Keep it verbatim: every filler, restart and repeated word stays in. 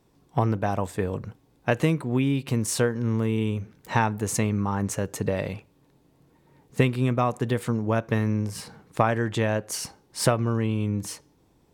on the battlefield. I think we can certainly have the same mindset today. Thinking about the different weapons, fighter jets, submarines,